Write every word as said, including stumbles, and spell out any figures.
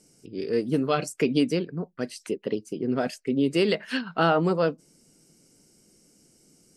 январской недели, ну, почти третьей январской недели, мы